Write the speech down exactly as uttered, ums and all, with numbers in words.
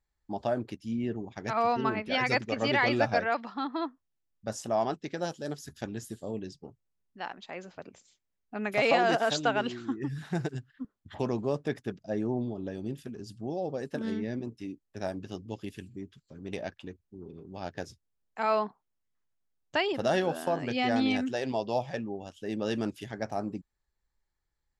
مطاعم كتير وحاجات اه، كتير، ما هي وانت في عايزه حاجات كتير تجربي كل عايزة حاجه. اجربها. بس لو عملتي كده هتلاقي نفسك فلستي في اول اسبوع. لا مش عايزة افلس، انا جاية فحاولي اشتغل. تخلي خروجاتك تبقى يوم ولا يومين في الاسبوع، وبقيه مم. الايام انت بتعم- بتطبخي في البيت وبتعملي اكلك و- وهكذا. اه فده طيب، هيوفر آه، لك، يعني يعني هتلاقي الموضوع حلو، وهتلاقي دايما في حاجات عندك